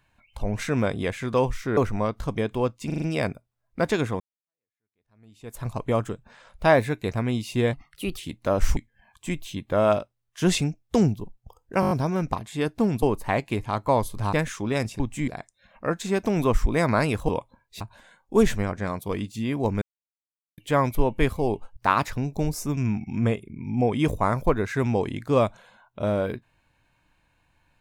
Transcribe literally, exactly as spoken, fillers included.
同事们也是都是没有什么特别多经验的。那这个时候给他们一些参考标准，他也是给他们一些具体的术语、具体的执行动作，让他们把这些动作才给他告诉他先熟练起数据来。而这些动作熟练完以后，为什么要这样做，以及我们这样做背后达成公司每某一环或者是某一个呃